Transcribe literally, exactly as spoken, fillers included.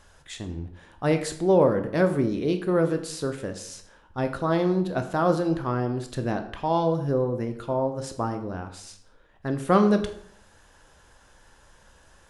I explored every acre of its surface. I climbed a thousand times to that tall hill they call the Spyglass, and from the